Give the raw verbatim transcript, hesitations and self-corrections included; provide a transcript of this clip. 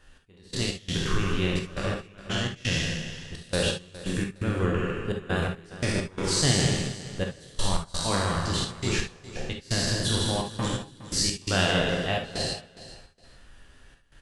The distinction between the infinite imagination is such to be remembered that man is capable of saying that its parts are not distinguishable, except in so far as we seek matter as abstract.